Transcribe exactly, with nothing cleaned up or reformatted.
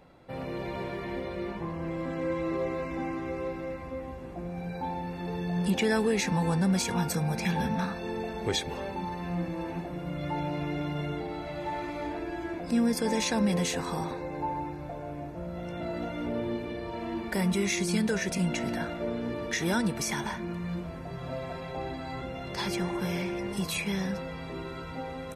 你知道为什么我那么喜欢坐摩天轮吗？为什么？因为坐在上面的时候，感觉时间都是静止的，只要你不下来，它就会一圈